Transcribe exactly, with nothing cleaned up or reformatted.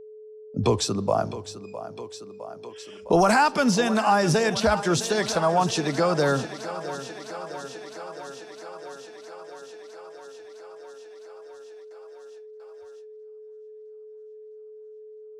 Books of the Bible, books of the Bible, books of the Bible, books of the Bible. But what happens in Isaiah chapter six, and I want you to go there.